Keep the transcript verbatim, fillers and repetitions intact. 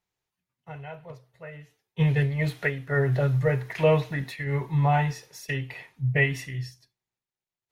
An ad was placed in the newspaper that read closely to "Mice Seek Bassist".